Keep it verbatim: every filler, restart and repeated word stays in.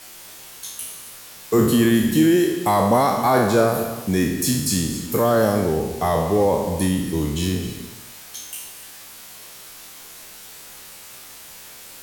Okirikiri agba aja n'etiti triangle abụọ dị ojii.